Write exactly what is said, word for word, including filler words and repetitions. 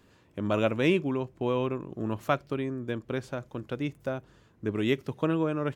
embargar vehículos por unos factoring de empresas contratistas, de proyectos con el gobierno regional.